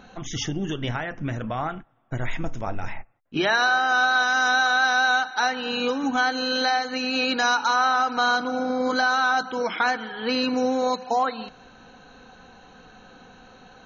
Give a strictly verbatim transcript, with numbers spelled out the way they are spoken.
हमसे शुरू जो निहायत मेहरबान रहमत वाला है। या अय्युहल्लज़ीना आमनू ला तुहर्रिमू